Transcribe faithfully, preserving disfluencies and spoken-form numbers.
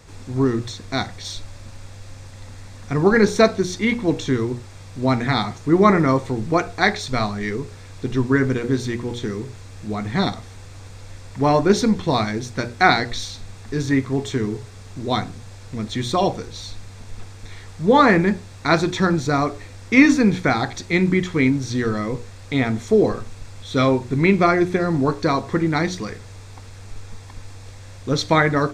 root x. And we're going to set this equal to one half. We want to know for what x value the derivative is equal to one half. Well, this implies that x is equal to one once you solve this. one, as it turns out, is in fact in between zero and four. So the mean value theorem worked out pretty nicely. Let's find our